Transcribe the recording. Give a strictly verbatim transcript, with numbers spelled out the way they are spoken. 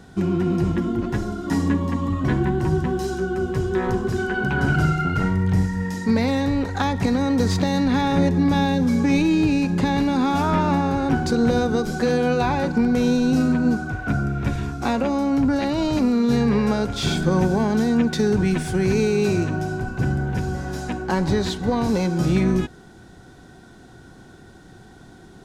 Man, I can understand how it might be kinda hard to love a girl like me. I don't blame you much for wanting to be free. I just wanted you